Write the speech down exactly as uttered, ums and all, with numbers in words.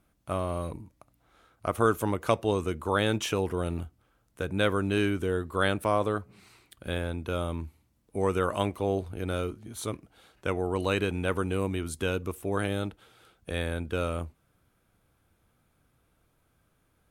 Um, I've heard from a couple of the grandchildren that never knew their grandfather and um, or their uncle, you know, some that were related and never knew him. He was dead beforehand. And uh,